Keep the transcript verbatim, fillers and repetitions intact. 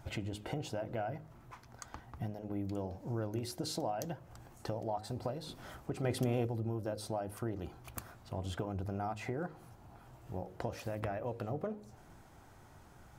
Actually, just pinch that guy, and then we will release the slide till it locks in place, which makes me able to move that slide freely. So I'll just go into the notch here. We'll push that guy open, open.